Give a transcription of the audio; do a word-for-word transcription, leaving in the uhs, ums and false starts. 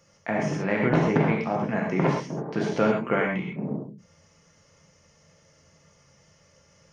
as labor-saving alternatives to stone grinding.